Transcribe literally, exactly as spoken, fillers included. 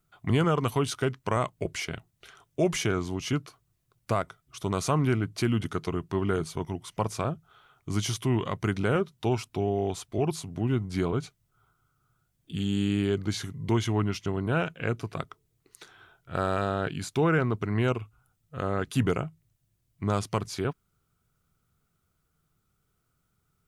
Мне, наверное, хочется сказать про общее. Общее звучит так, что на самом деле те люди, которые появляются вокруг спорца, зачастую определяют то, что спортс будет делать. И до, сих, до сегодняшнего дня это так. Э, история, например, э, Кибера на спорте.